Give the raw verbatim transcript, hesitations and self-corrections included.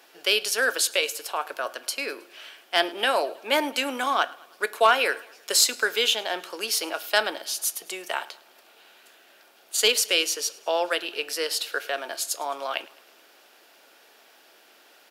they deserve a space to talk about them too. And no, men do not require the supervision and policing of feminists to do that. Safe spaces already exist for feminists online.